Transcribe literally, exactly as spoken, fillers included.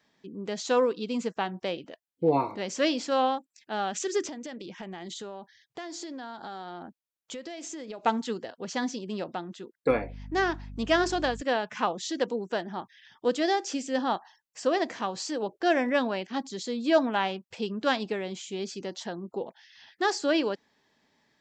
你的收入一定是翻倍的。哇，对，所以说呃，是不是成正比很难说，但是呢呃，绝对是有帮助的，我相信一定有帮助。对，那你刚刚说的这个考试的部分哈，我觉得其实哈，所谓的考试，我个人认为它只是用来评断一个人学习的成果。那所以我